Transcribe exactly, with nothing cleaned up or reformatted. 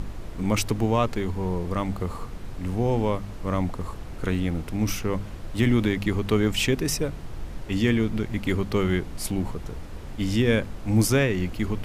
масштабувати його в рамках Львова, в рамках країни. Тому що є люди, які готові вчитися, і є люди, які готові слухати. І є музеї, які готові